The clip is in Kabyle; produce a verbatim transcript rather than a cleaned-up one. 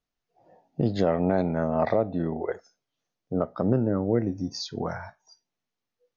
Iǧernanen ṛṛadyuwat leqqmen awal di teswaɛt.